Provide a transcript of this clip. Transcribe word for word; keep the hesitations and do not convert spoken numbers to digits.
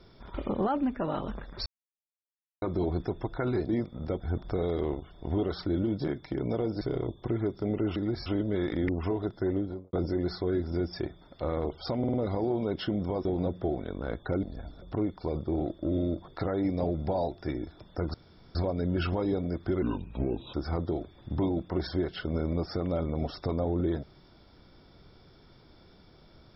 ладны кавалак. Гадоў гэта пакаленне, гэта выраслі людзі, якія нарадзіліся пры гэтым рэжыме, і ўжо гэтыя людзі нарадзілі сваіх дзяцей. Самае галоўнае, чым два напоўненае калення. Прыкладу, у краінаў Балтыі так званы міжваенны перыяд дваццаць гадоў быў прысвечаны нацыянальнаму станаўленню